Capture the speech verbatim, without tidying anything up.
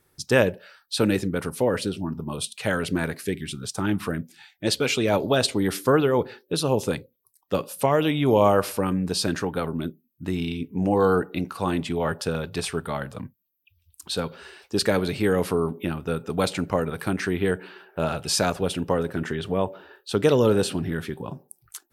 is dead. So Nathan Bedford Forrest is one of the most charismatic figures of this time frame, and especially out west where you're further away. This is the whole thing. The farther you are from the central government, the more inclined you are to disregard them. So this guy was a hero for, you know, the, the western part of the country here, uh, the southwestern part of the country as well. So get a load of this one here, if you will.